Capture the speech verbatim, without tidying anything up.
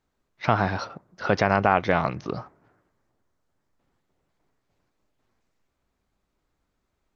上海和和加拿大这样子。